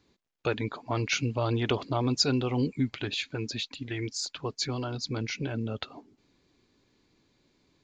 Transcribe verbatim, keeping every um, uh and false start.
Bei den Comanchen waren jedoch Namensänderungen üblich, wenn sich die Lebenssituation eines Menschen änderte.